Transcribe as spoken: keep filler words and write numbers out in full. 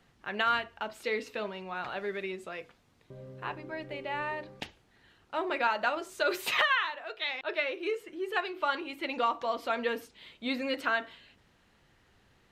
I'm not upstairs filming while everybody's like, happy birthday, Dad. Oh my god, that was so sad. Okay, okay, he's he's having fun, he's hitting golf balls, so I'm just using the time.